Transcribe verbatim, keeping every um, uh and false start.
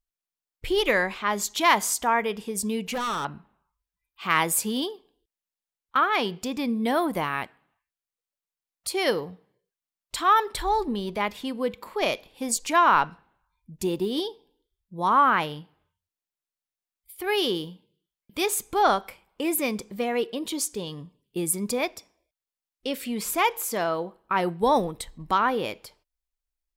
Peter has just started his new job. Has he? I didn't know that. two. Tom told me that he would quit his job. Did he? Why? three. This book isn't very interesting, isn't it? If you said so, I won't buy it.